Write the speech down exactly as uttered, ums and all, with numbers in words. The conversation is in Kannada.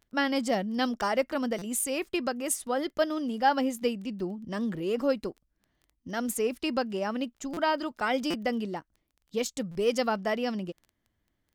ಮ್ಯಾನೇಜರ್ ನಮ್ ಕಾರ್ಯಕ್ರಮದಲ್ಲಿ ಸೇಫ್ಟಿ ಬಗ್ಗೆ ಸ್ವಲ್ಪನೂ ನಿಗಾ ವಹಿಸ್ದೇ ಇದ್ದಿದ್ದು ನಂಗ್ ರೇಗ್ಹೋಯ್ತು. ನಮ್ ಸೇಫ್ಟಿ ಬಗ್ಗೆ ಅವ್ನಿಗ್ ಚೂರಾದ್ರೂ ಕಾಳ್ಜಿ ಇದ್ದಂಗಿಲ್ಲ, ಎಷ್ಟ್ ಬೇಜವಾಬ್ದಾರಿ ಅವ್ನಿಗೆ!